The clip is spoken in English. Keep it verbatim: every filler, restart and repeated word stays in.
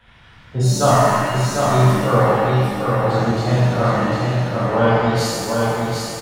His son, his son, Earl, Earl was a lieutenant colonel, lieutenant colonel, Royal East, Royal East.